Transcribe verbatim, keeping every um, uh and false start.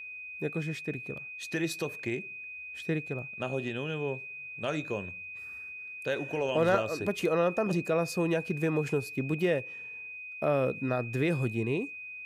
Jakože čtyři kila. čtyři stovky? čtyři kila. Na hodinu nebo na výkon? To je úkolová mzda. Počkej, ona nám tam říkala, jsou nějaké dvě možnosti. Buď je uh, na dvě hodiny,